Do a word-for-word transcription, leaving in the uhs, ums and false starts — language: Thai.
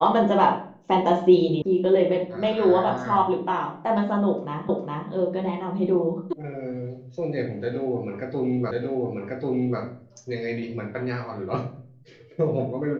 ว่ามันจะแบบแฟนตาซีนิดพี่ก็เลยไม่อ่ไม่รู้ว่าแบบชาอบหรือเปล่าแต่มันสนุกนะสนุกนะเออก็แนะนำให้ดูเออส่วนใหญ่ผมจะดูแบบเหมือนการ์ตูนแบบจะดูแบบเหมือนการ์ตูนแบบยังไงดีเหมือนปัญญาอ่อนเหรอผมก็ไม่รู้